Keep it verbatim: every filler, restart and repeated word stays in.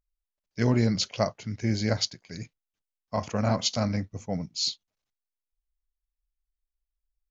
The audience clapped enthusiastically after an outstanding performance.